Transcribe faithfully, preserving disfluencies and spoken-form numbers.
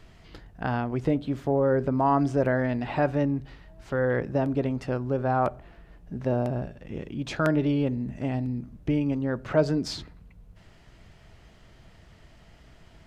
Uh, we thank you for the moms that are in heaven, for them getting to live out the eternity and, and being in your presence.